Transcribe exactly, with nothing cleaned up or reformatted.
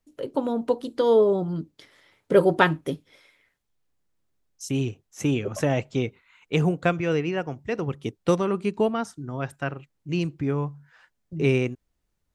eh, como un poquito mm, preocupante. Sí, sí, o sea, es que es un cambio de vida completo porque todo lo que comas no va a estar limpio, Mm.